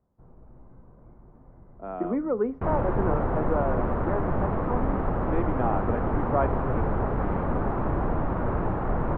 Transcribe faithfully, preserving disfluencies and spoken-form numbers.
Um, Did we release that as, an, as a American Technical? Maybe not, but I think we tried to put it in.